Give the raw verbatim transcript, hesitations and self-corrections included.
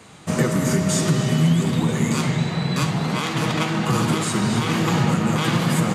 Everything's standing in your way. Purpose and will are nothing.